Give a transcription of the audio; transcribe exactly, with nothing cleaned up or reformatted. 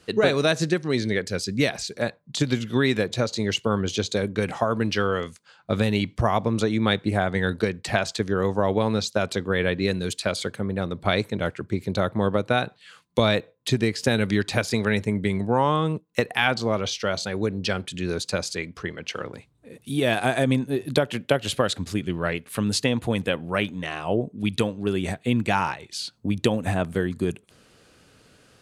Right. But, well, that's a different reason to get tested. Yes. Uh, to the degree that testing your sperm is just a good harbinger of, of any problems that you might be having, or a good test of your overall wellness, that's a great idea. And those tests are coming down the pike, and Doctor P can talk more about that. But to the extent of your testing for anything being wrong, it adds a lot of stress, and I wouldn't jump to do those testing prematurely. Yeah, I, I mean, Doctor Doctor Spar is completely right from the standpoint that right now we don't really, ha- in guys, we don't have very good